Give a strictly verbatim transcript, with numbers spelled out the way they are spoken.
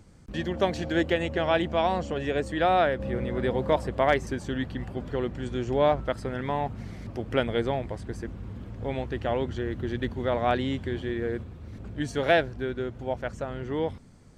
Je dis tout le temps que si je devais gagner qu'un rallye par an, je choisirais celui-là. Et puis au niveau des records, c'est pareil, c'est celui qui me procure le plus de joie personnellement, pour plein de raisons, parce que c'est au Monte-Carlo que j'ai, que j'ai découvert le rallye, que j'ai eu ce rêve de, de pouvoir faire ça un jour.